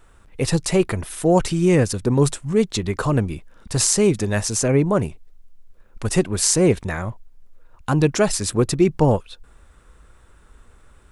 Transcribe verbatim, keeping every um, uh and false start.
It had taken forty years of the most rigid economy to save the necessary money. But it was saved now, and the dresses were to be bought.